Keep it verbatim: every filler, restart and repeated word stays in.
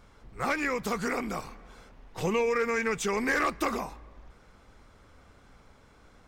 何を企んだ。この俺の命を狙ったか。